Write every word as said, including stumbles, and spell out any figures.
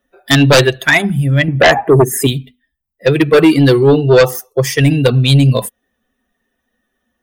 And by the time he went back to his seat, everybody in the room was questioning the meaning of it.